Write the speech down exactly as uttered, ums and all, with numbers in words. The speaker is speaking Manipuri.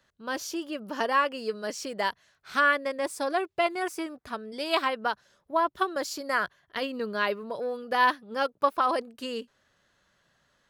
ꯃꯁꯤꯒꯤ ꯚꯔꯥꯒꯤ ꯌꯨꯝ ꯑꯁꯤꯗ ꯍꯥꯟꯅꯅ ꯁꯣꯂꯔ ꯄꯦꯅꯦꯜꯁꯤꯡ ꯊꯝꯂꯦ ꯍꯥꯏꯕ ꯋꯥꯐꯝ ꯑꯁꯤꯅ ꯑꯩ ꯅꯨꯡꯉꯥꯏꯕ ꯃꯑꯣꯡꯗ ꯉꯛꯄ ꯐꯥꯎꯍꯟꯈꯤ ꯫